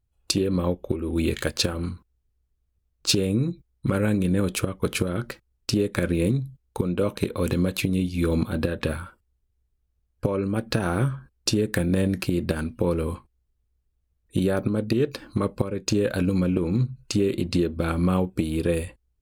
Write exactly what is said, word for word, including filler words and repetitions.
tye ma okulu wiye ka cam. Ceng ma rangine ochwak ochwak tye ka rieny kun dok i ode ma cunye yom adada. Pol matar tye ka nen ki dan polo. Yat madit ma pote tye alum alum tye i dye bar ma opire.